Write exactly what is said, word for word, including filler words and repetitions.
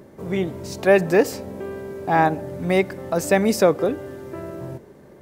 We'll stretch this and make a semicircle.